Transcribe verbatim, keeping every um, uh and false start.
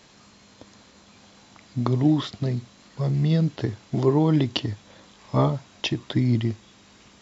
грустный моменты в ролике а четыре